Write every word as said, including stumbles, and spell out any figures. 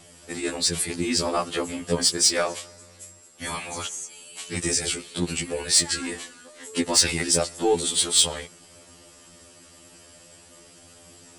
Queria não ser feliz ao lado de alguém tão especial. Meu amor, lhe desejo tudo de bom nesse dia, que possa realizar todos os seus sonhos.